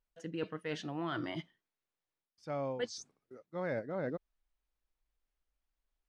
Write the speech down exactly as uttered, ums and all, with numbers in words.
to be a professional woman. So but, go ahead, go ahead, go.